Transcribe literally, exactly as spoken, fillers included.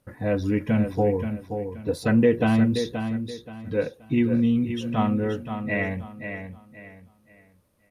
has written for The Sunday Times, The Evening Standard, and